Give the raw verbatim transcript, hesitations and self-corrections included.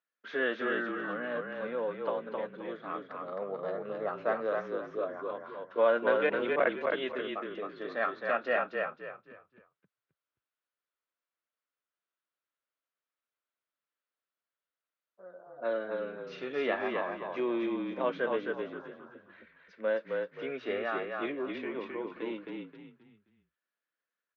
不是，就是有人朋友到那边租啥，可能我们两三个、四个，然后说能跟你一块一块一对一对，就这样这样这样这样这样。嗯，其实也还好，就有一套设备设备就行，什么钉鞋呀，其实其实有时候可以。